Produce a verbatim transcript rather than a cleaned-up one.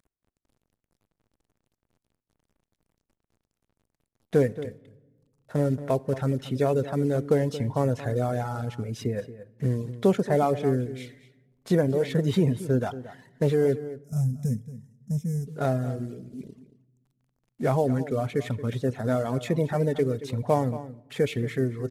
对对，他们包括他们提交的他们的个人情况的材料呀，什么一些，嗯，多数材料是基本都是涉及隐私的，但是，嗯，对，但是，呃，然后我们主要是审核这些材料，然后确定他们的这个情况确实是如